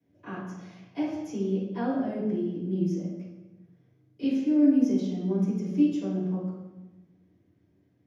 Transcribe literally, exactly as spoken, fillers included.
at F T L O B Music. If you're a musician wanting to feature on the podcast,